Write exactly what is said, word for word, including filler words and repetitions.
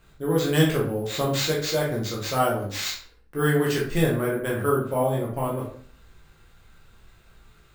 There was an interval, some six seconds of silence, during which a pin might have been heard falling upon the